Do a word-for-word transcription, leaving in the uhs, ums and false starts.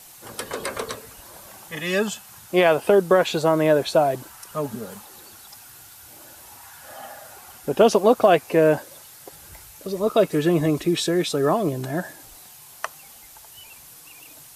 It is? Yeah, the third brush is on the other side. Oh, good. It doesn't look like uh, doesn't look like there's anything too seriously wrong in there.